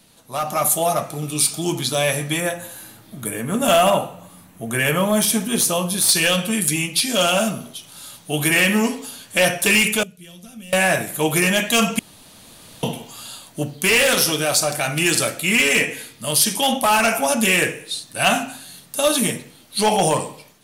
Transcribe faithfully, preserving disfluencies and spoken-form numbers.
lá para fora, para um dos clubes da R B. O Grêmio não. O Grêmio é uma instituição de cento e vinte anos. O Grêmio é tricampeão da América. O Grêmio é campeão. O peso dessa camisa aqui não se compara com a deles, né? Então é o seguinte, jogo horroroso.